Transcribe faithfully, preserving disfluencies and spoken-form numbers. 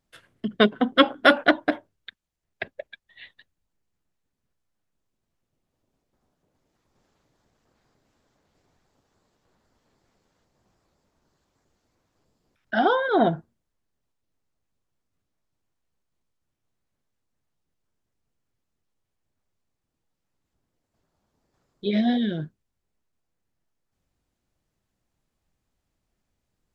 Ah, yeah.